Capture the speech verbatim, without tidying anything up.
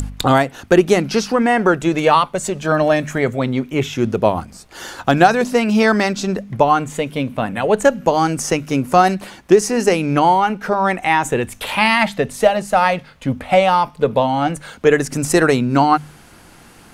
All right, but again, just remember, do the opposite journal entry of when you issued the bonds. Another thing here mentioned, bond sinking fund. Now, what's a bond sinking fund? This is a non-current asset. It's cash that's set aside to pay off the bonds, but it is considered a non